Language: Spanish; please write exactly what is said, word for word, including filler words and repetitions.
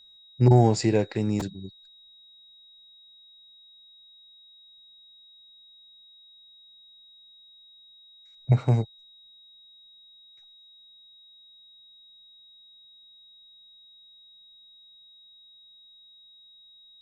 No, si era Clint Eastwood.